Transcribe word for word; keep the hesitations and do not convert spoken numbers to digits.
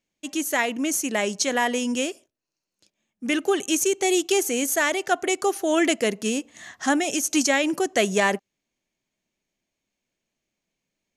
की साइड में सिलाई चला लेंगे। बिल्कुल इसी तरीके से सारे कपड़े को फोल्ड करके हमें इस डिजाइन को तैयार